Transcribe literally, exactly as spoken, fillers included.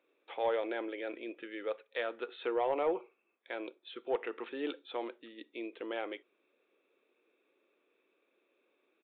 har jag nämligen intervjuat Ed Serrano, en supporterprofil som i Inter Miami